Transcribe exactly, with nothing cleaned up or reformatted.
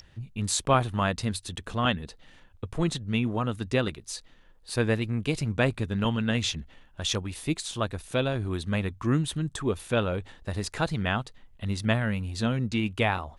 in spite of my attempts to decline it, appointed me one of the delegates, so that in getting Baker the nomination I shall be fixed like a fellow who has made a groomsman to a fellow that has cut him out and is marrying his own dear gal.